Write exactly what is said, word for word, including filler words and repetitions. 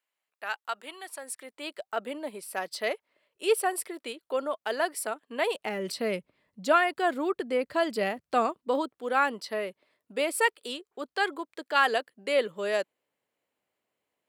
एकटा अभिन्न संस्कृतिक अभिन्न हिस्सा छै, ई संस्कृति कोनो अलगसँ नहि आयल छै, जँ एकर रूट देखल जाय तँ बहुत पुरान छै, बेसक ई उत्तर गुप्त कालक देल होयत।